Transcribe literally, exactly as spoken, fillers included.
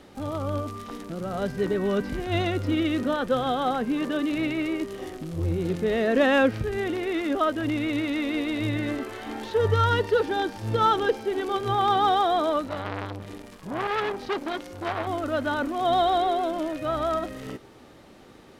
Разве вот эти года и дни мы пережили одни? Ждать уже осталось немного, кончится скоро дорога.